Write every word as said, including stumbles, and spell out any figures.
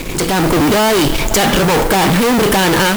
กิจกรรมกลุ่มย่อยจัดระบบการให้บริการอา